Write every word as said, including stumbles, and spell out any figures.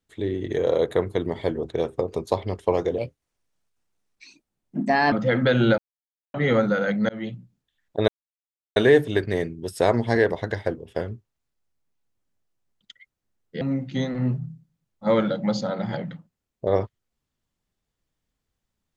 في آه، كام فيلم حلو كده، فتنصحني اتفرج عليه. ده بتحب العربي ولا الأجنبي؟ انا ليا في الاتنين، بس اهم حاجه يبقى حاجه حلوه، فاهم؟ يمكن أقول لك مثلا على حاجة. اه.